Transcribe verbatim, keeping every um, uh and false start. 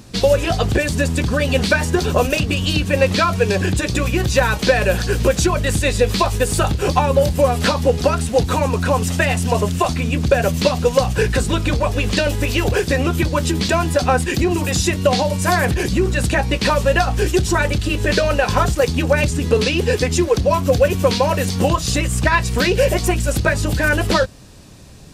lawyer, a business degree investor, or maybe even a governor to do your job better. But your decision fucked us up. All over a couple bucks, well, karma comes fast, motherfucker. You better buckle up, cause look at what we've done for you, then look at what you've done to us. You knew this shit the whole time, you just kept it covered up. You tried to keep it on the hush like you actually believe that you would walk away from all this bullshit scotch-free. It takes a special kind of person